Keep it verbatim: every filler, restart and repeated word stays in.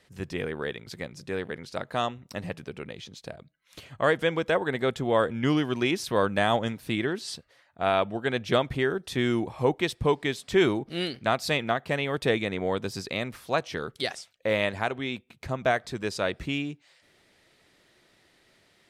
the daily ratings. Again, it's daily ratings dot com, and head to the donations tab. All right, Vin, with that, we're going to go to our newly released, or now in theaters. Uh, we're going to jump here to Hocus Pocus two. Mm. Not Saint, not Kenny Ortega anymore. This is Anne Fletcher. Yes. And how do we come back to this I P?